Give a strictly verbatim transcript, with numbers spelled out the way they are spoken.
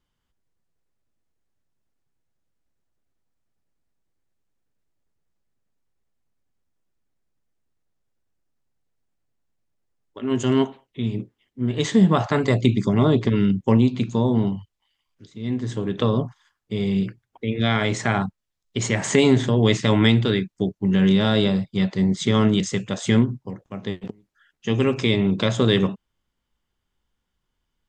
Bueno, yo no, eh, eso es bastante atípico, ¿no? De que un político, un presidente sobre todo, eh, tenga esa, ese ascenso o ese aumento de popularidad y, a- y atención y aceptación por parte de... Yo creo que en el caso de los